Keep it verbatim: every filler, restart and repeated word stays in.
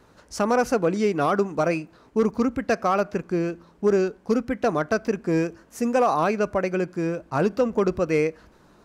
சமரச வழியை நாடும் வரை ஒரு குறிப்பிட்ட காலத்திற்கு ஒரு குறிப்பிட்ட மட்டத்திற்கு சிங்கள ஆயுதப்படைகளுக்கு அழுத்தம் கொடுப்பதே